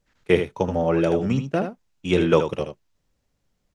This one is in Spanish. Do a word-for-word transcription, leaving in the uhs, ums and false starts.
que es como la humita y el locro.